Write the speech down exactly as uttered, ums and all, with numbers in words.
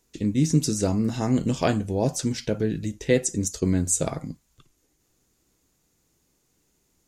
In diesem Zusammenhang noch ein Wort zum Stabilitätsinstrument sagen.